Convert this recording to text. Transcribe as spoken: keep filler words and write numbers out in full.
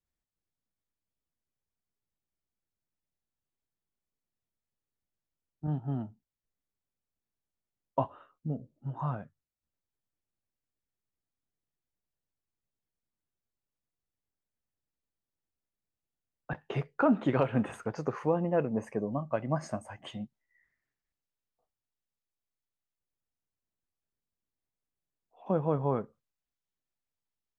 うんうん。あ、もう、はい。あ、血管期があるんですか？ちょっと不安になるんですけど、なんかありました最近？はいはいはい。